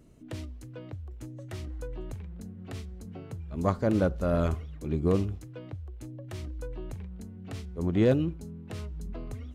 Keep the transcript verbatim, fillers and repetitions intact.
Tambahkan data poligon. Kemudian